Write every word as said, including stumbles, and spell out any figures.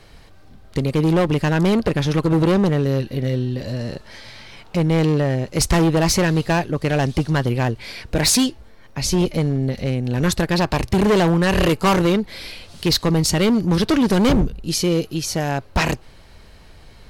Tenia que dir-lo obligadament perquè això és el que veurem en el, en el, eh, en el estadi de la ceràmica, el que era l'antic madrigal. Però així, així en, en la nostra casa, a partir de la una, recorden que es començarem, nosaltres li donem i sa part